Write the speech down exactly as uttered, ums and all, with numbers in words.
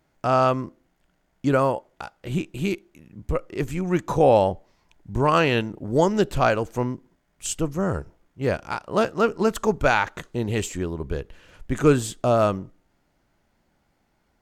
um, you know, he he. If you recall, Bryan won the title from Stiverne. Yeah, I, let, let, let's go back in history a little bit because um,